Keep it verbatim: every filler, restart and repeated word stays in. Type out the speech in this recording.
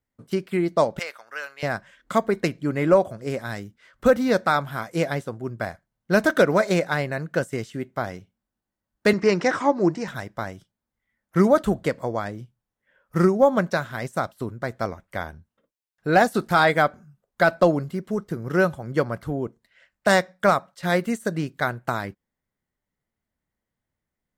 ที่คิริโตะเพจของเรื่องเนี่ยเข้าไปติดอยู่ในโลกของ เอ ไอ เพื่อที่จะตามหา เอ ไอ สมบูรณ์แบบแล้วถ้าเกิดว่า เอ ไอ นั้นเกิดเสียชีวิตไปเป็นเพียงแค่ข้อมูลที่หายไปหรือว่าถูกเก็บเอาไว้หรือว่ามันจะหายสาบสูญไปตลอดกาลและสุดท้ายครับการ์ตูนที่พูดถึงเรื่องของยมทูตแต่กลับใช้ทฤษฎีการตาย